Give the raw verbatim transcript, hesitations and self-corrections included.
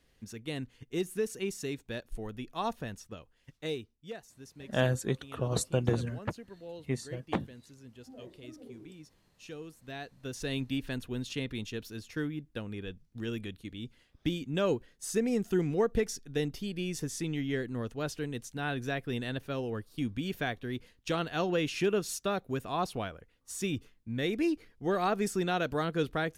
Again, is this a safe bet for the offense, though? A, yes, this makes as sense. It crossed the desert. One Super Bowls with great defenses and just okay Q Bs shows that the saying defense wins championships is true. You don't need a really good Q B. B, no, Simeon threw more picks than T Ds his senior year at Northwestern. It's not exactly an N F L or Q B factory. John Elway should have stuck with Osweiler. C, maybe? We're obviously not at Broncos practice